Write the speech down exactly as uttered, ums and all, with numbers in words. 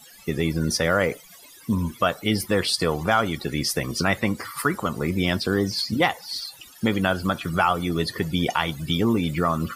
They then say, all right, but is there still value to these things? And I think frequently the answer is yes. Maybe not as much value as could be ideally drawn